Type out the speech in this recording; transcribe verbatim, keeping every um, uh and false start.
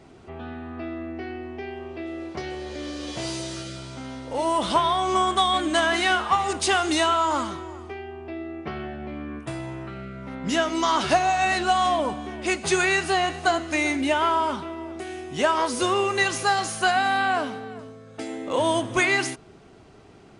Oh, how long on naya oh chamya Myanmar halo hit chui se tatimya Yazoo ni sa sa Oh peace